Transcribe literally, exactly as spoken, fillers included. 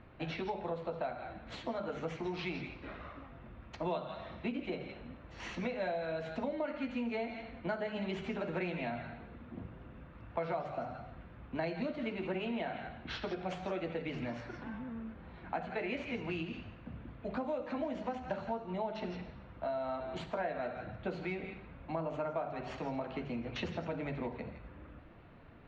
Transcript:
Ничего просто так. Все надо заслужить. Вот. Видите, в твоем маркетинге надо инвестировать время. Пожалуйста. Найдете ли вы время, чтобы построить этот бизнес? А теперь, если вы, у кого, кому из вас доход не очень э, устраивает, то есть вы мало зарабатываете с того маркетинга, честно поднимите руки.